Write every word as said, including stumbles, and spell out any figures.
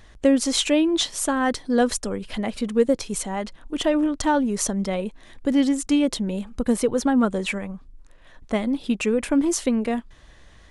"There's a strange, sad love story connected with it," he said, "which I will tell you some day, but it is dear to me because it was my mother's ring." Then he drew it from his finger